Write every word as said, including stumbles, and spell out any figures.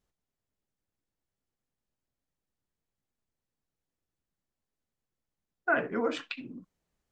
Ah, eu acho que